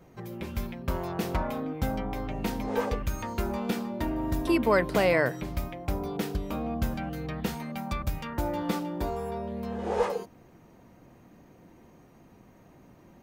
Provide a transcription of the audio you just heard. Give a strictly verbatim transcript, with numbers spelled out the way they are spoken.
Keyboard player.